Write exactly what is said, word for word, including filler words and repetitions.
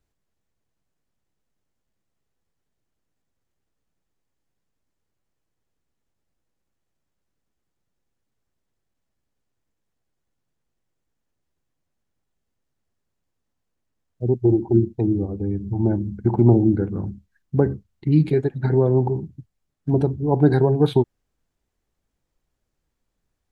अरे बिल्कुल सही बात है, ये तो मैं बिल्कुल मैं वही कर रहा हूँ। बट ठीक है, तेरे घर वालों को, मतलब अपने घर वालों को सोच।